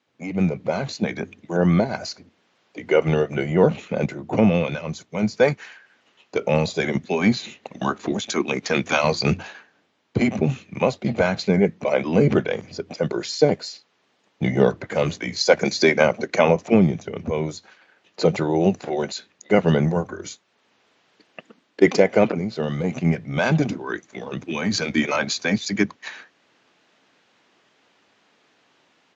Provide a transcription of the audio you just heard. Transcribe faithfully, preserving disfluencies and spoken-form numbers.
Even the vaccinated wear a mask. The governor of New York, Andrew Cuomo, announced Wednesday that all state employees, a workforce totaling ten thousand people, must be vaccinated by Labor Day, September sixth. New York becomes the second state after California to impose such a rule for its government workers. Big tech companies are making it mandatory for employees in the United States to get